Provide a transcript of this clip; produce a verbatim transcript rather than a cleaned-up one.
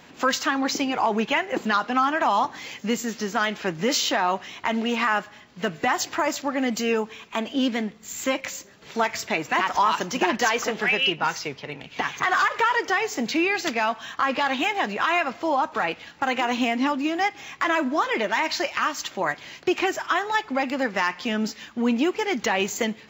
First time we're seeing it all weekend. It's not been on at all. This is designed for this show, and we have the best price we're going to do, and even six flex pays. That's, That's awesome. To get That's a Dyson great. for fifty bucks, are you kidding me? That's and awesome. I got a Dyson two years ago. I got a handheld. I have a full upright, but I got a handheld unit, and I wanted it. I actually asked for it because unlike regular vacuums, when you get a Dyson,